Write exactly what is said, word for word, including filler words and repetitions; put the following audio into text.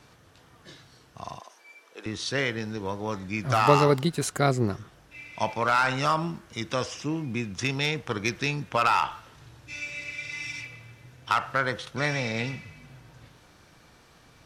В Бхагавад-гите сказано: «Апараям итасу виддиме прагитин пара». After explaining